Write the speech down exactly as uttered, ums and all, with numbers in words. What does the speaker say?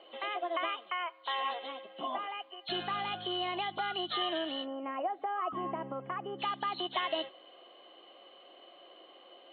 Te fala que ama, eu tô mentindo, menina. Eu sou artista, focada e capacitada.